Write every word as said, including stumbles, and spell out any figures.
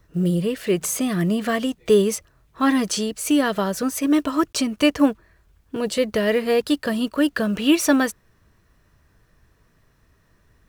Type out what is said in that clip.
मेरे फ्रिज से आने वाली तेज़ और अजीब सी आवाज़ों से मैं बहुत चिंतित हूँ। मुझे डर है कि कहीं कोई गंभीर समस्या